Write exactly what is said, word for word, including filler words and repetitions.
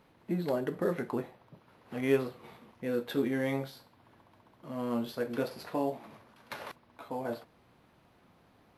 These lined up perfecly. Like he has, he has two earrings, uh, just like Augustus Cole. Cole has